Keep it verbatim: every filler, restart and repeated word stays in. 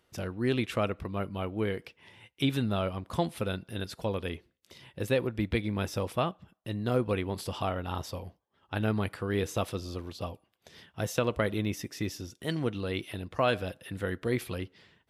I really try to promote my work, even though I'm confident in its quality, as that would be bigging myself up, and nobody wants to hire an arsehole. I know my career suffers as a result. I celebrate any successes inwardly and in private, and very briefly,